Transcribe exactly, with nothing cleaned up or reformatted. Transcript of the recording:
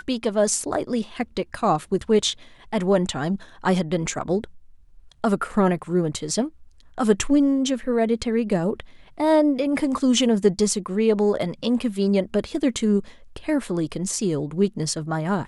speak of a slightly hectic cough with which, at one time, I had been troubled, of a chronic rheumatism, of a twinge of hereditary gout, and, in conclusion, of the disagreeable and inconvenient but hitherto carefully concealed weakness of my eye.